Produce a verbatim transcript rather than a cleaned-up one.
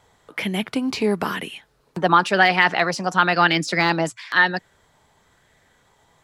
connecting to your body. The mantra that I have every single time I go on Instagram is, I'm a